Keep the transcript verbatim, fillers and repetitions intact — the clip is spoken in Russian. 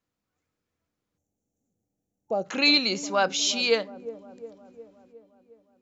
покрылись вообще